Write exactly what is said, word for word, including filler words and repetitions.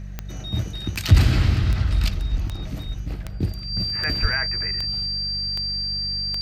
Sensor activated.